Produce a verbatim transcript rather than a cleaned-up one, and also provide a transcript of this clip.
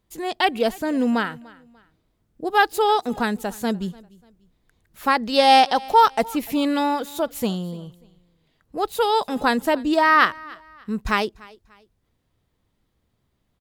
tene aduasa num a wobeto nkwantasa bi fa de ekọ atifi no soten woto nkwanta bia mpai